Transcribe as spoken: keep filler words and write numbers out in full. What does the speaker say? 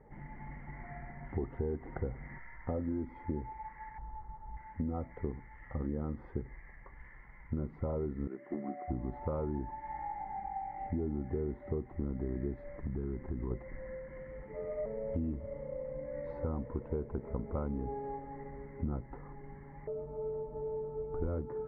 početka agresije NATO alijanse na Saveznu Republiku Jugoslaviju hiljadu devetsto devedeset devete. godine i sam početak kampanje NATO. Prag